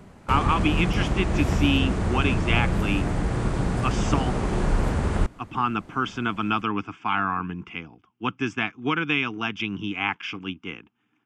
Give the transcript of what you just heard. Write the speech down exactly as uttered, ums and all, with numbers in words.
I'll, I'll be interested to see what exactly assault upon the person of another with a firearm entailed. What does that, what are they alleging he actually did?